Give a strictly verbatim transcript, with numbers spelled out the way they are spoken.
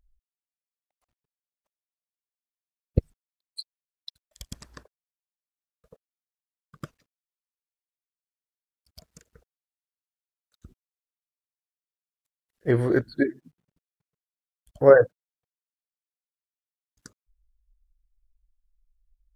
Et vous, et- ouais,